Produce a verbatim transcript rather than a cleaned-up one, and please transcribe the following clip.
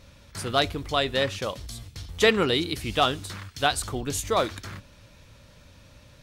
so they can play their shots. Generally, if you don't, that's called a stroke.